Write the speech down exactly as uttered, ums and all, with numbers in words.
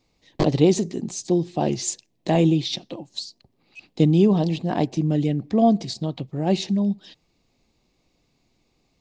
but residents still face daily shutoffs. The new one hundred eighty million plant is not operational